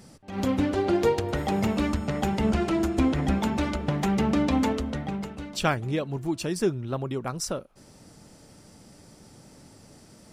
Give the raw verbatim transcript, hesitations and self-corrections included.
Trải nghiệm một vụ cháy rừng là một điều đáng sợ.